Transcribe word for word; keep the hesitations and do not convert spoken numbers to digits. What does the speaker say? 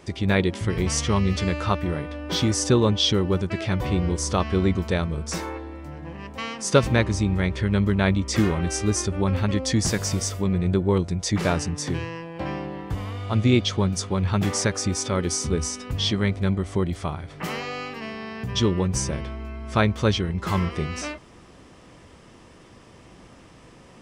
united for a strong internet copyright. She is still unsure whether the campaign will stop illegal downloads. Stuff magazine ranked her number ninety-two on its list of one hundred two sexiest women in the world in two thousand two. On V H one's one hundred sexiest artists list, she ranked number forty-five. Jill once said, "Find pleasure in common things."